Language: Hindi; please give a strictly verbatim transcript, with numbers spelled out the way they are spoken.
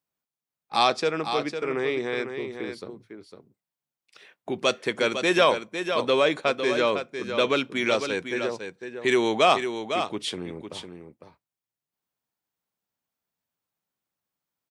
आचरण पवित्र नहीं है तो फिर सब फिर सब कुपथ्य करते जाओ करते जाओ दवाई खाते जाओ डबल पीड़ा सहते जाओ फिर होगा फिर होगा कुछ नहीं कुछ नहीं होता।